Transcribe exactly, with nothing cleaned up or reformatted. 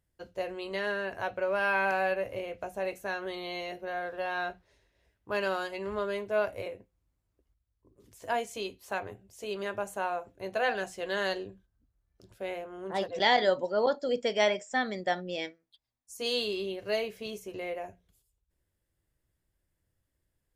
terminar, aprobar, eh, pasar exámenes, bla, bla, bla. Bueno, en un momento... Eh, ay, sí, examen, sí, me ha pasado. Entrar al Nacional fue mucho... Ay, claro, porque vos tuviste que dar examen también. Sí, y re difícil era.